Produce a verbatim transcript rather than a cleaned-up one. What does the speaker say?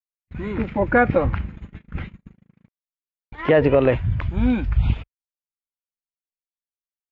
पका तो क्या कले